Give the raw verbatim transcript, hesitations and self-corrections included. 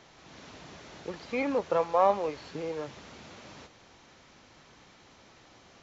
мультфильмы про маму и сына.